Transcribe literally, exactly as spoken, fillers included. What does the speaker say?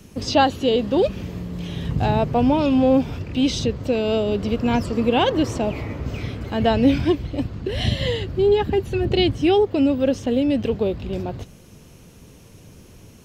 Сейчас я иду, по-моему, пишет девятнадцать градусов на данный момент. И ехать смотреть елку, но в Иерусалиме другой климат.